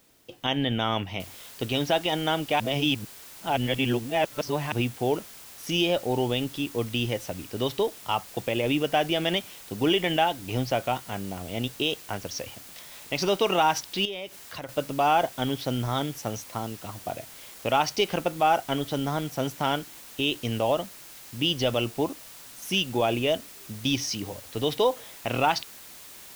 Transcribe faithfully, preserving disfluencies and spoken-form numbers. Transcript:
अन्य नाम है। तो गेहूँसा के अन्य नाम क्या है? ही नदी लोग है भाई फोड़, सी है ओरोवेंकी और डी है सभी। तो दोस्तों आपको पहले अभी बता दिया मैंने, तो गुल्ली डंडा गेहूँसा का अन्य नाम है, यानी ए आंसर सही है। नेक्स्ट दोस्तों, राष्ट्रीय खरपतवार अनुसंधान संस्थान कहाँ पर है? तो राष्ट्रीय खरपतवार अनुसंधान संस्थान ए इंदौर, बी जबलपुर, सी ग्वालियर, डी सीहोर। तो दोस्तों राष्ट्र